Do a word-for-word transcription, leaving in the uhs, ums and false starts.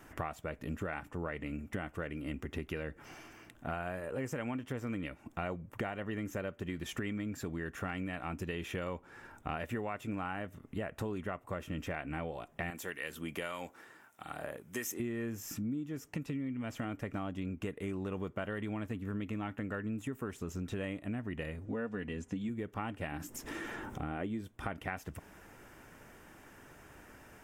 prospect in draft writing, draft writing in particular. Uh, like I said, I wanted to try something new. I got everything set up to do the streaming, so we are trying that on today's show. Uh, if you're watching live, yeah, totally drop a question in chat, and I will answer it as we go. Uh, this is me just continuing to mess around with technology and get a little bit better. I do want to thank you for making Locked On Guardians your first listen today and every day, wherever it is that you get podcasts. Uh, I use Podcastify.